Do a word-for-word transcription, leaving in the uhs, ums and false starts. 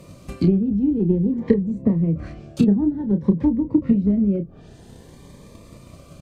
Les ridules et les rides peuvent disparaître. Il rendra votre peau beaucoup plus jeune et